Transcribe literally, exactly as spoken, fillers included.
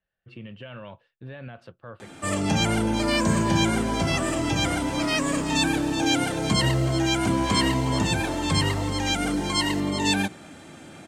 protein in general, then that's a perfect.